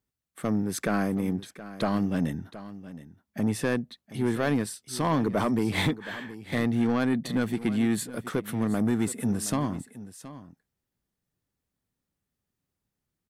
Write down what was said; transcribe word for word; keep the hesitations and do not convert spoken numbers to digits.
from this guy named Don Lennon. Don Lennon. And he said he was writing a song about me, and he wanted to know if he could use a clip from one of my movies in the song.